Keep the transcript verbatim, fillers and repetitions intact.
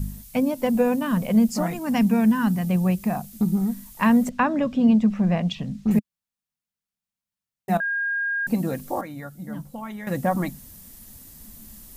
and yet they burn out. And it's right. only when they burn out that they wake up. Mm-hmm. And I'm looking into prevention. Mm-hmm. No, you can do it for you. Your, your no. employer, the government